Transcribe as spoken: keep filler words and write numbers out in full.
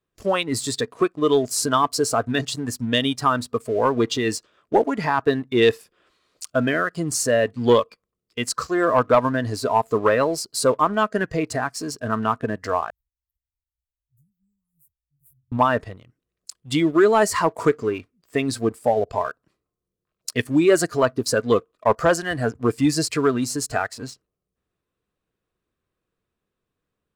point is just a quick little synopsis. I've mentioned this many times before, which is what would happen if Americans said, look, it's clear our government is off the rails, so I'm not going to pay taxes and I'm not going to drive. My opinion. Do you realize how quickly things would fall apart? If we as a collective said, look, our president has, refuses to release his taxes,